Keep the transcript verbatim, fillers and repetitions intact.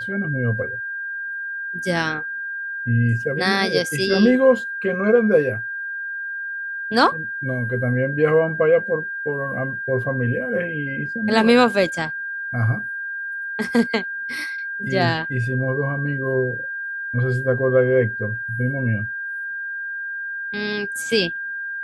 Sí, nos íbamos para allá. Ya. Y hice Nada, amigos, yo hice sí. amigos que no eran de allá. ¿No? No, que también viajaban para allá por, por, am- por familiares y hice En la amigos. misma fecha. Ajá. Y Ya. hicimos dos amigos, no sé si te acuerdas de Héctor, el primo mío. Mm, sí.